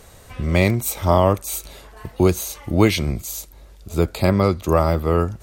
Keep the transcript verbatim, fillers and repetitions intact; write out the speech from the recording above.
Men's hearts with visions, the camel driver